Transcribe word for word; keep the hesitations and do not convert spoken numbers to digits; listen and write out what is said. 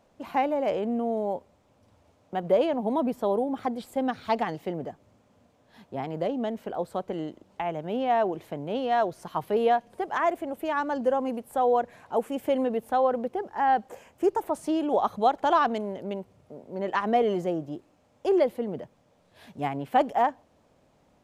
الحالة لأنه مبدئيا وهما بيصوروه محدش سمع حاجة عن الفيلم ده. يعني دايما في الأوساط الإعلامية والفنية والصحفية بتبقى عارف إنه في عمل درامي بيتصور أو في فيلم بيتصور، بتبقى في تفاصيل وأخبار طالعة من من من الأعمال اللي زي دي، إلا الفيلم ده. يعني فجأة